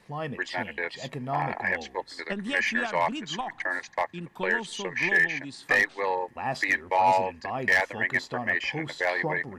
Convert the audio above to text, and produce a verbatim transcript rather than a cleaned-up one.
climate change, economic uh, I have spoken to the and Commissioner's Office and Returners, talked to the Players Association. They will Last be involved year, in gathering information and evaluating